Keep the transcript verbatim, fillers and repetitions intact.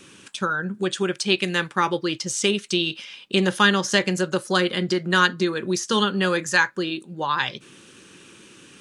turn, which would have taken them probably to safety in the final seconds of the flight, and did not do it. We still don't know exactly why.